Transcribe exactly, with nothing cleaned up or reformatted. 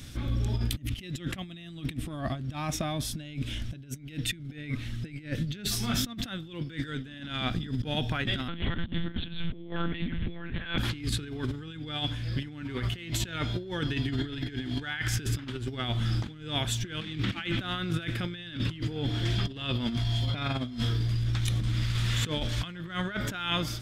If kids are coming in looking for a docile snake that doesn't get too big, they get just sometimes a little bigger than uh, your ball python versus four, maybe four and a half teeth, so they work really well if you want to do a cage setup, or they do really good in rack systems as well. One of the Australian pythons that come in, and people love them. Um, so underground reptiles.